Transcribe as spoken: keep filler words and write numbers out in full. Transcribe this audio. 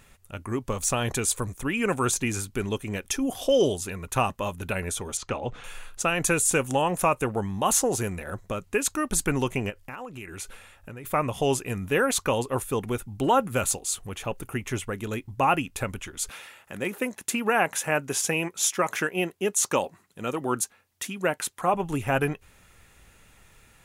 A group of scientists from three universities has been looking at two holes in the top of the dinosaur skull. Scientists have long thought there were mussels in there, but this group has been looking at alligators, and they found the holes in their skulls are filled with blood vessels, which help the creatures regulate body temperatures. And they think the T-Rex had the same structure in its skull. In other words, T-Rex probably had an